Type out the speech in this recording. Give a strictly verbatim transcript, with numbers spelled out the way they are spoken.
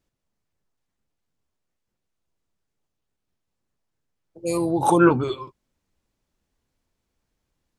وكله بي...